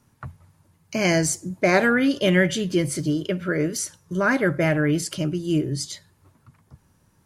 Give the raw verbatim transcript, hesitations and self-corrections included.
As battery energy density improves, lighter batteries can be used.